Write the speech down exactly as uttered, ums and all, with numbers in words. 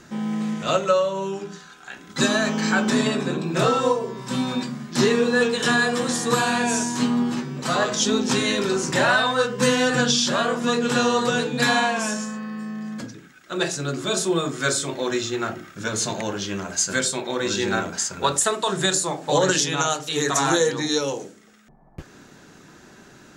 هلو عندك حبيب منو جيبلك غان وسواس راك شو تجيب زكا ودير الشر في قلوب الناس. أما حسن هاد الفيرسون ولا الفيرسون اوريجينال؟ فيرسون اوريجينال حسن. فيرسون اوريجينال وتصنتو الفيرسون اوريجينال في الراديو.